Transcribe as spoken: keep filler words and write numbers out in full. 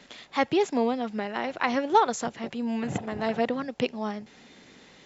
happiest moment of my life I have a lot of happy moments in my life I don't want to pick one